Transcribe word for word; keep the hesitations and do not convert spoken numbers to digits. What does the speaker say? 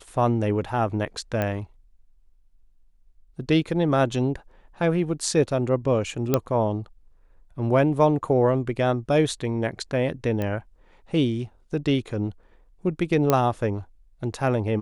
fun they would have next day. The deacon imagined how he would sit under a bush and look on, and when Von Koren began boasting next day at dinner, he, the deacon, would begin laughing and telling him